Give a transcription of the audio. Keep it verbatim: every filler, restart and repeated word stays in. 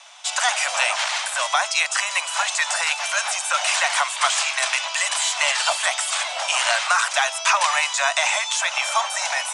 Strecke bringen. Sobald Ihr Training Früchte trägt, wird sie zur Killerkampfmaschine mit blitzschnellen Reflexen. Ihre Macht als Power Ranger erhält Shreddy vom Säbel.